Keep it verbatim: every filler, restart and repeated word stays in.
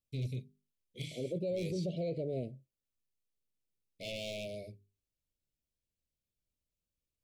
على فكره برضه في ماشي. حاجه كمان. آه